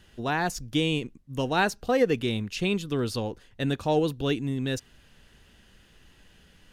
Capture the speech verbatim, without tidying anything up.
last game, the last play of the game changed the result, and the call was blatantly missed.